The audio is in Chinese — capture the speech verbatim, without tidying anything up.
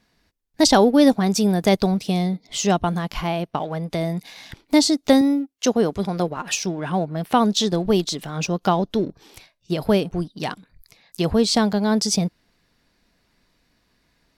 那小乌龟的环境呢，在冬天需要帮它开保温灯，但是灯就会有不同的瓦数，然后我们放置的位置，比方说高度也会不一样，也会像刚刚之前